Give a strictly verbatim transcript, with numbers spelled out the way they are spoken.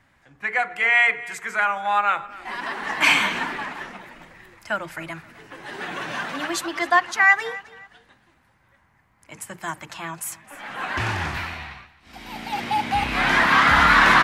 And pick up Gabe, just because I don't wanna. Total freedom. Can you wish me good luck, Charlie? It's the thought that counts.